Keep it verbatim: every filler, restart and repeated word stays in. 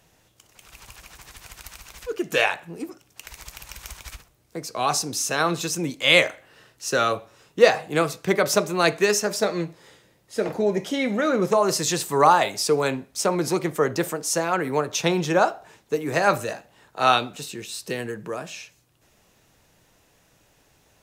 Look at that. Makes awesome sounds just in the air. So yeah, you know, pick up something like this, have something something cool. The key really with all this is just variety. So when someone's looking for a different sound or you want to change it up, that you have that. Um, just your standard brush.